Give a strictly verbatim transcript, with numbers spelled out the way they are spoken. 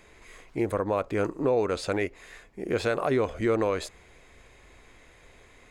informaation noudossa, niin jossain ajojonoissa